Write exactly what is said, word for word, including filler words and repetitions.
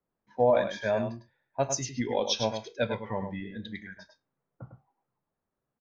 vor entfernt hat sich die Ortschaft Abercrombie entwickelt.